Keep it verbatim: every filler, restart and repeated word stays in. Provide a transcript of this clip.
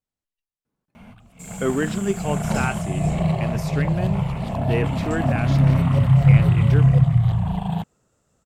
Originally called Sassies and the Stringmen, they have toured nationally and in Germany.